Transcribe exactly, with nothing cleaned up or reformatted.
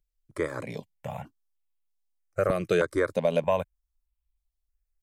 kehäriuttaan. Rantoja kiertävälle vale